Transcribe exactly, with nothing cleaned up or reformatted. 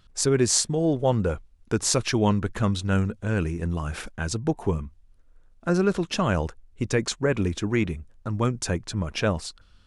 So it is small wonder that such a one becomes known early in life as a bookworm. As a little child, he takes readily to reading and won't take to much else.